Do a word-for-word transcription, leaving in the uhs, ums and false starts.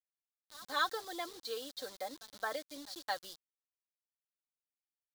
భాగములం జేయుచుండన్ బరసించి హవి